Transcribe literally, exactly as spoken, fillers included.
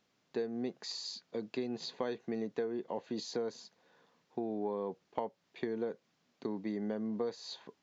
that mix against five military officers who were purported to be members